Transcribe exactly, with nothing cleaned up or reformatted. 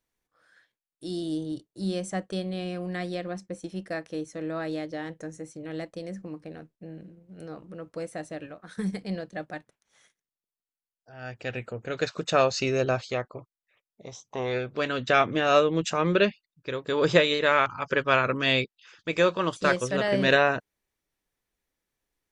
y, y esa tiene una hierba específica que solo hay allá, entonces si no la tienes como que no, mm, no, no puedes hacerlo en otra parte. Ah, qué rico. Creo que he escuchado, sí, del ajiaco. Este, bueno, ya me ha dado mucha hambre. Creo que voy a ir a, a prepararme. Me quedo con los Sí, es tacos. La hora de, primera,